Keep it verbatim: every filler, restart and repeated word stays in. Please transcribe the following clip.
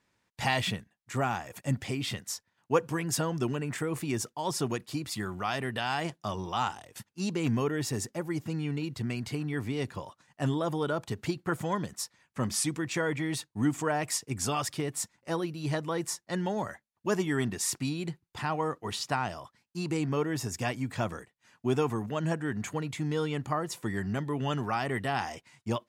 Passion, drive, and patience. What brings home the winning trophy is also what keeps your ride or die alive. eBay Motors has everything you need to maintain your vehicle and level it up to peak performance, from superchargers, roof racks, exhaust kits, L E D headlights, and more. Whether you're into speed, power, or style, eBay Motors has got you covered. With over one hundred twenty-two million parts for your number one ride or die, you'll